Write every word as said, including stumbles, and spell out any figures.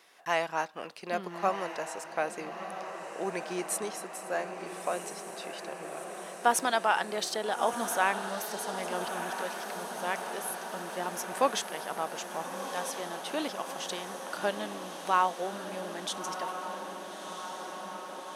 heiraten und Kinder mhm. bekommen und das ist quasi, ohne geht's nicht sozusagen, die freuen sich natürlich darüber. Was man aber an der Stelle auch noch sagen muss, das haben wir glaube ich noch nicht deutlich genug gesagt, ist, und wir haben es im Vorgespräch aber besprochen, dass wir natürlich auch verstehen können, warum junge Menschen sich dafür